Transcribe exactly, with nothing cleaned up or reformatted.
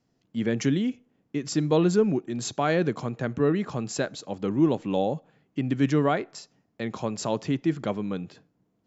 Eventually, its symbolism would inspire the contemporary concepts of the rule of law, individual rights, and consultative government.